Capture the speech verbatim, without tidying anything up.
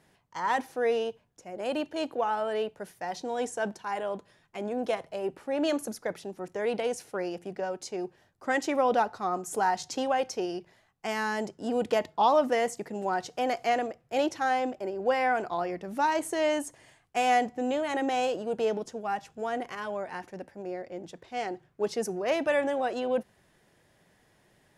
ad-free, ten eighty p quality, professionally subtitled, and you can get a premium subscription for thirty days free if you go to crunchyroll dot com slash T Y T, and you would get all of this. You can watch in anime anytime, anywhere, on all your devices, and the new anime you would be able to watch one hour after the premiere in Japan, which is way better than what you would